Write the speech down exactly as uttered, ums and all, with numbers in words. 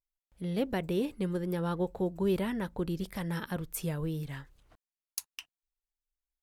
Labour Day nĩ mũthenya wa gũkũngũĩra na kũririkana aruti a wĩra.